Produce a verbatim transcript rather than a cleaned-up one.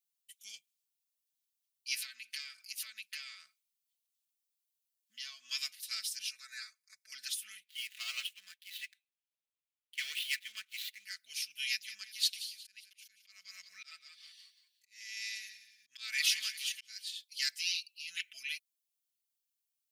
Ιδανικά, ιδανικά μια ομάδα που θα στηριζόταν απόλυτα στη λογική θα άλλαζε το Μακίσικ, και όχι γιατί ο Μακίσικ είναι κακός, ούτε γιατί ο Μακίσικ δεν έχει προσφέρει πάρα, πάρα πολλά. Ε, μ' αρέσει ο Μακίσικ, γιατί είναι πολύ